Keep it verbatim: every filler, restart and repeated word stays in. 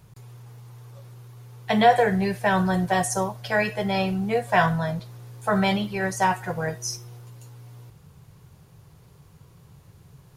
Another Newfoundland vessel carried the name "Newfoundland" for many years afterwards.